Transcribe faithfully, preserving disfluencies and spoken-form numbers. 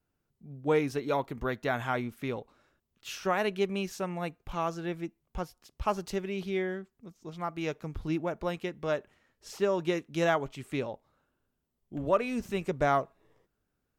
ways that y'all can break down how you feel. Try to give me some like positive pos- positivity here. Let's, let's not be a complete wet blanket, but still get get out what you feel. What do you think about